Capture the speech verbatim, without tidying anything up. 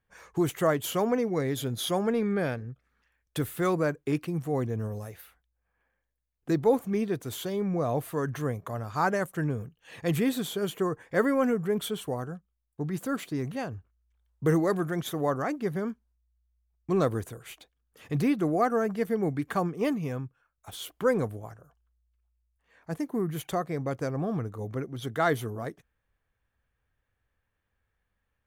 who has tried so many ways and so many men to fill that aching void in her life. They both meet at the same well for a drink on a hot afternoon, and Jesus says to her, "Everyone who drinks this water will be thirsty again, but whoever drinks the water I give him will never thirst. Indeed, the water I give him will become in him a spring of water." I think we were just talking about that a moment ago, but it was a geyser, right?